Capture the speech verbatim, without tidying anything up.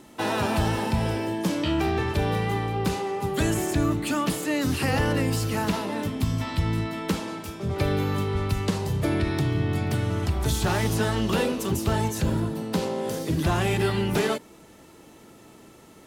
Bist du kommst in Herrlichkeit. Das Scheitern bringt uns weiter, im Leiden wird